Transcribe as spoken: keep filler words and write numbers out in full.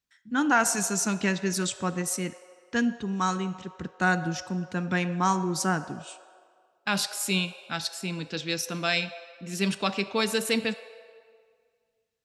Não dá a sensação que às vezes eles podem ser tanto mal interpretados como também mal usados? Acho que sim, acho que sim. Muitas vezes também dizemos qualquer coisa sem